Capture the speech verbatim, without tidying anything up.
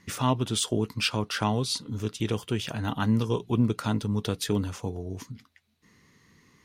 Die Farbe des roten Chow-Chows wird jedoch durch eine andere, unbekannte Mutation hervorgerufen.